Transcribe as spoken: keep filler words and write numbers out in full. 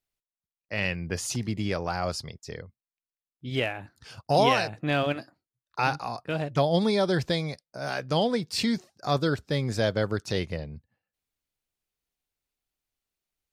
and the C B D allows me to. Yeah. All yeah. I, no. And, I, I, go ahead. The only other thing, uh, the only two th- other things I've ever taken